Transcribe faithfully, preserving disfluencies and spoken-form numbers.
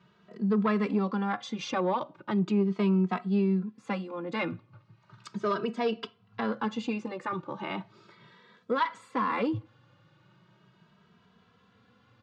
the way that you're going to actually show up and do the thing that you say you want to do. So let me take, uh, I'll just use an example here. Let's say